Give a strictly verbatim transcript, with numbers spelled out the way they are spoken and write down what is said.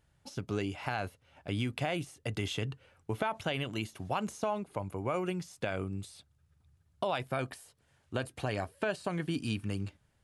possibly have a U K edition without playing at least one song from the Rolling Stones. Alright folks, let's play our first song of the evening.